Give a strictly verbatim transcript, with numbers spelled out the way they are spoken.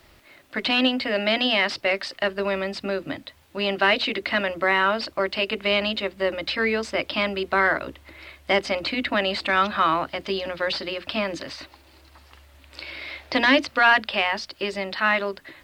pertaining to the many aspects of the women's movement. We invite you to come and browse or take advantage of the materials that can be borrowed. That's in two twenty Strong Hall at the University of Kansas. Tonight's broadcast is entitled